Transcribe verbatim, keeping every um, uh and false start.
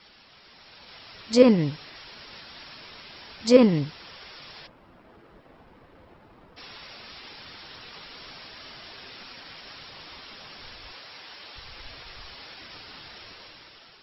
gin, gin.